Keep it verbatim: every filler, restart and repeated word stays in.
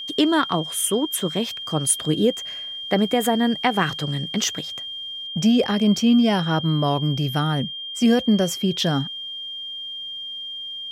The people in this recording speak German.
immer auch so zurecht konstruiert, damit er seinen Erwartungen entspricht. Die Argentinier haben morgen die Wahl. Sie hörten das Feature